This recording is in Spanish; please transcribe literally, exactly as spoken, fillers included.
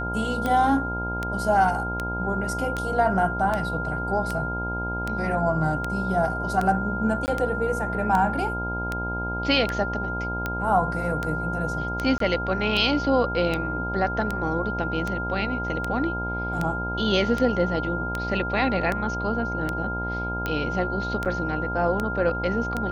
natilla, o sea, bueno, es que aquí la nata es otra cosa, Ujú. pero natilla, o sea, ¿la natilla te refieres a crema agria? Sí, exactamente. Ah, ok, ok, qué interesante. Sí, se le pone eso, em, plátano maduro también se le pone, se le pone, Ajá. y ese es el desayuno. Se le puede agregar más cosas, la verdad, eh, es al gusto personal de cada uno, pero ese es como